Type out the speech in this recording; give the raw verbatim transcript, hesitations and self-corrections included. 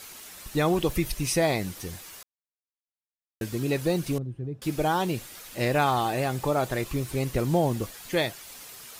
Abbiamo avuto fifty Cent. Nel duemilaventi uno dei suoi vecchi brani era, è ancora tra i più influenti al mondo. Cioè,